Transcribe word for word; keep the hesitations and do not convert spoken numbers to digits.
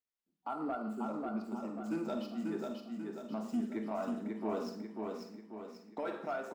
Anleihen für Anleihen sind an Stiege, an Stiege, massiv gefallen, gefallen, gefallen, gefallen. Goldpreis